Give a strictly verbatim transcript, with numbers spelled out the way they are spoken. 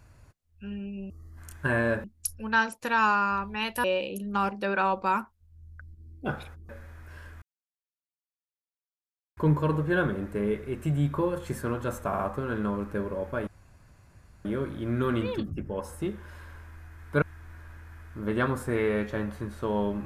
Mm, Eh, un'altra meta è il Nord Europa. ah, concordo pienamente e ti dico, ci sono già stato nel Nord Europa, io, in- non in Mm. tutti i posti, però vediamo se c'è in senso